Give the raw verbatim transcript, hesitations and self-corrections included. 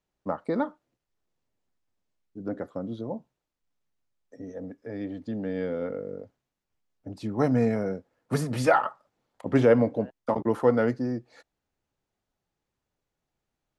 marqué là. Je donne quatre-vingt-douze euros. Et, et je dis, mais... Euh... Elle me dit, ouais, mais euh, vous êtes bizarre. En plus, j'avais mon compte anglophone avec lui.